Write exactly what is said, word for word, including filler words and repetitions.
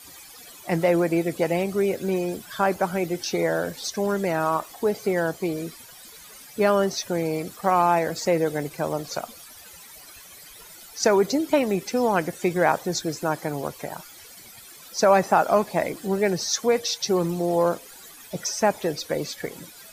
And they would either get angry at me, hide behind a chair, storm out, quit therapy, yell and scream, cry, or say they're going to kill themselves. So it didn't take me too long to figure out this was not going to work out. So I thought, okay, we're going to switch to a more acceptance-based treatment.